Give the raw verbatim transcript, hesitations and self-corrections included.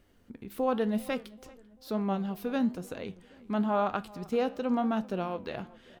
får den effekt som man har förväntat sig. Man har aktiviteter och man mäter av det.